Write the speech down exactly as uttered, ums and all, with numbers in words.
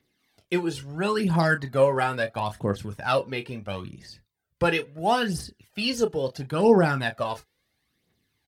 It was really hard to go around that golf course without making bogeys, but it was feasible to go around that golf